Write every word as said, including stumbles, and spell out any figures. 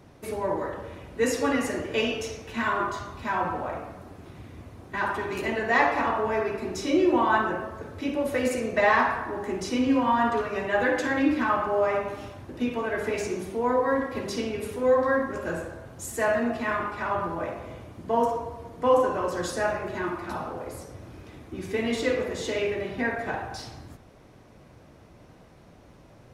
Forward. This one is an eight count cowboy. After the end of that cowboy, we continue on. The, the people facing back will continue on doing another turning cowboy. The people that are facing forward continue forward with a seven count cowboy. Both, both of those are seven count cowboys. You finish it with a shave and a haircut.